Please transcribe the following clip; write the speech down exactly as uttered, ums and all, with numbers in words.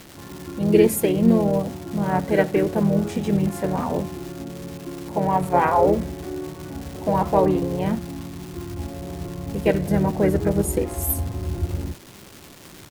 Ingressei no, na terapeuta multidimensional com a Val, com a Paulinha, e quero dizer uma coisa pra vocês.